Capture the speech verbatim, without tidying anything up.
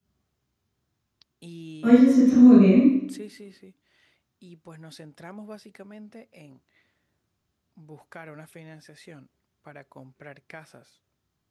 Oye, eso está muy Y bien. sí, sí, sí. Y pues nos centramos básicamente en buscar una financiación para comprar casas